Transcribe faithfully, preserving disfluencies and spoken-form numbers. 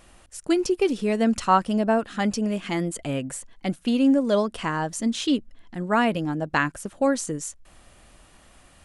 Squinty could hear them talking about hunting the hens' eggs and feeding the little calves and sheep and riding on the backs of horses.